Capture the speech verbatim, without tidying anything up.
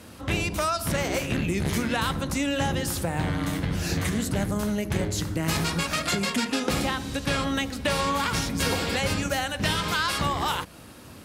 People say live your life until love is found, 'cause love only gets you down. Take a look at the girl next door. She's a player and a dumb boy.